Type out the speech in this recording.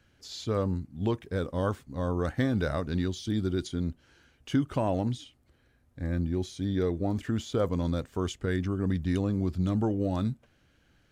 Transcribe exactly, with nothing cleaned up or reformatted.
Let's um, look at our, our uh, handout, and you'll see that it's in two columns, and you'll see uh, one through seven on that first page. We're going to be dealing with number one.